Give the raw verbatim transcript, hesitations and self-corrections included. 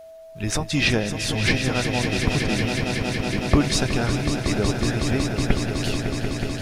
Les antigènes sont généralement des protéines, des polysaccharides et leurs dérivés lipidiques.